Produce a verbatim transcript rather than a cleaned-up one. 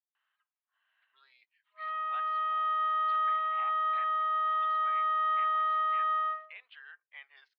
really be flexible to make it happen. And he feel this way, and when he gets injured and his